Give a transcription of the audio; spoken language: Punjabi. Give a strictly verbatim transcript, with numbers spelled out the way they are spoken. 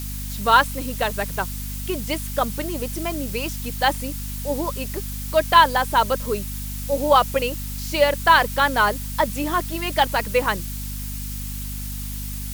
ਵਿਸ਼ਵਾਸ ਨਹੀਂ ਕਰ ਸਕਦਾ ਕੀ ਜਿਸ ਕੰਪਨੀ ਵਿੱਚ ਮੈਂ ਨਿਵੇਸ਼ ਕੀਤਾ ਸੀ ਉਹ ਇੱਕ ਘੁਟਾਲਾ ਸਾਬਤ ਹੋਈ। ਉਹ ਆਪਣੇ ਸ਼ੇਅਰਧਾਰਕਾਂ ਨਾਲ ਅਜਿਹਾ ਕਿਵੇਂ ਕਰ ਸਕਦੇ ਹਨ?